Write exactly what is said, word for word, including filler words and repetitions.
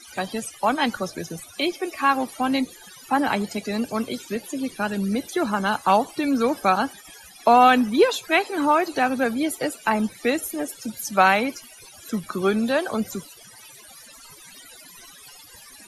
erfolgreiches Online-Kursbusiness. Ich bin Caro von den Funnel-Architektinnen und ich sitze hier gerade mit Johanna auf dem Sofa. Und wir sprechen heute darüber, wie es ist, ein Business zu zweit zu gründen und zu